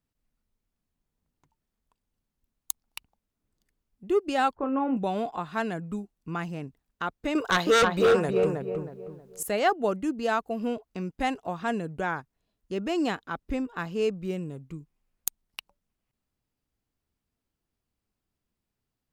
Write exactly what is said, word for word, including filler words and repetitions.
Dubiakron bɔn ɔha na du ma hɛn apem ahaebien na du. Sɛ yɛbɔ dubiako ho mpɛn ɔha na du a, yɛbenya apem ahaebien na du.